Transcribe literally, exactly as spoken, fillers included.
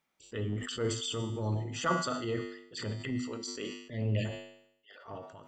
being exposed to someone who shouts at you is going to influence the anger in our pod.